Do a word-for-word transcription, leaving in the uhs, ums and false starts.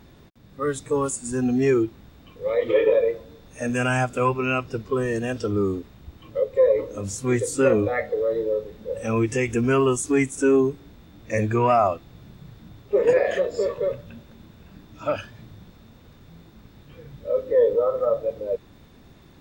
First chorus is in the mute. Right, hey, Daddy. And then I have to open it up to play an interlude. Okay. Of Sweet Sue. Back to where you were before. And we take the middle of Sweet Sue and go out. Yes. Okay, round about midnight.